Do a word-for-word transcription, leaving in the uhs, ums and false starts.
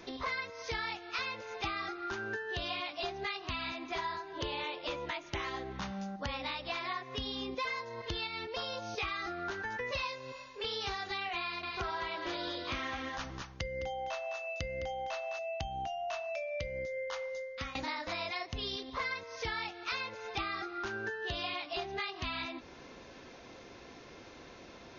Punch short and stout. Here is my handle, here is my sprout. When I get all seized up, hear me shout. Tip me over and pour me out. I'm a little teapot, short and stout. Here is my hand.